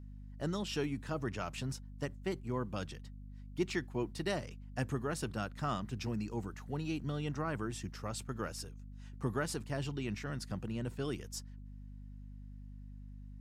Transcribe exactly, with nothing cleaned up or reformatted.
And they'll show you coverage options that fit your budget. Get your quote today at Progressive dot com to join the over twenty-eight million drivers who trust Progressive. Progressive Casualty Insurance Company and Affiliates.